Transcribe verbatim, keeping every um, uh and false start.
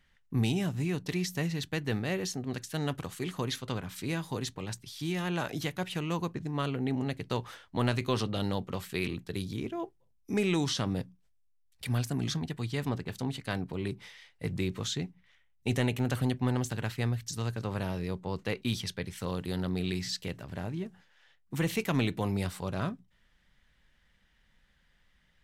Μία, δύο, τρεις, τέσσερις, πέντε μέρες. Εν τω μεταξύ ήταν ένα προφίλ χωρίς φωτογραφία, χωρίς πολλά στοιχεία, αλλά για κάποιο λόγο, επειδή μάλλον ήμουνα και το μοναδικό ζωντανό προφίλ τριγύρω, μιλούσαμε. Και μάλιστα μιλούσαμε και απογεύματα, και αυτό μου είχε κάνει πολύ εντύπωση. Ήταν εκείνα τα χρόνια που μέναμε στα γραφεία μέχρι τις δώδεκα το βράδυ, οπότε είχες περιθώριο να μιλήσεις και τα βράδια. Βρεθήκαμε λοιπόν μία φορά.